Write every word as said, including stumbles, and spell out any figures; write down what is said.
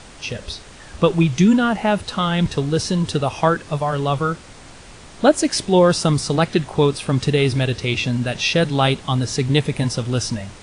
chips. But we do not have time to listen to the heart of our lover. Let's explore some selected quotes from today's meditation that shed light on the significance of listening.